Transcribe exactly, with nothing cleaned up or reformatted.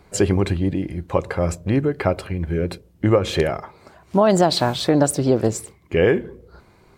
Herzlich im hotelier punkt de Podcast, liebe Katrin Wirth über Share. Moin Sascha, schön, dass du hier bist. Gell?